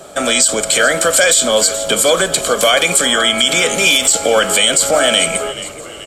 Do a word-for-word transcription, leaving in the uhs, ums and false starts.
Families with caring professionals devoted to providing for your immediate needs or advanced planning.